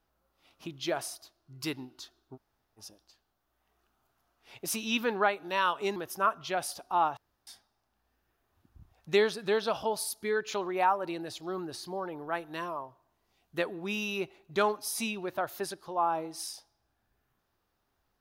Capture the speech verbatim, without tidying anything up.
He just didn't realize it. You see, even right now, in it's not just us. There's, there's a whole spiritual reality in this room this morning, right now, that we don't see with our physical eyes.